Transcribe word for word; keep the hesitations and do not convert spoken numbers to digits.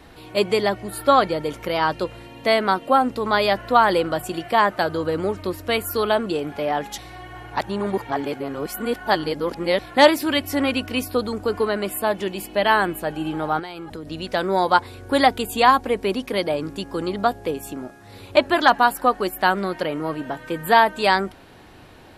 e della custodia del creato, tema quanto mai attuale in Basilicata, dove molto spesso l'ambiente è al centro. La risurrezione di Cristo dunque come messaggio di speranza, di rinnovamento, di vita nuova, quella che si apre per i credenti con il battesimo. E per la Pasqua quest'anno tra i nuovi battezzati anche